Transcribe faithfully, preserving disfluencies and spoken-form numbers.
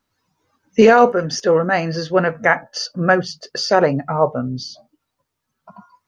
The album still remains as one of Gackt's most selling albums.